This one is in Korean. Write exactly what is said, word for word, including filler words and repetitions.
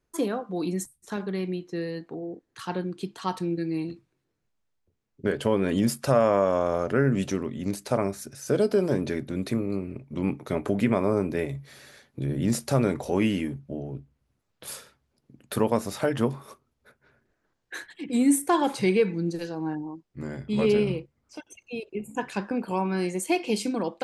하세요? 뭐 인스타그램이든 뭐 다른 기타 등등의. 네, 저는 인스타를 위주로 인스타랑 스- 스레드는 이제 눈팅 눈 그냥 보기만 하는데 이제 인스타는 거의 뭐 들어가서 살죠. 인스타가 되게 문제잖아요. 네, 맞아요. 이게 솔직히 인스타 가끔 그러면 이제 새 게시물